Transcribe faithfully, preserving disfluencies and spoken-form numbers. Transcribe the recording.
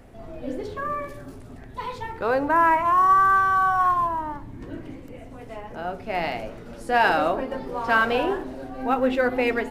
There's the shark. Hi, shark. Going by. Ah. Okay. So, Tommy, what was your favorite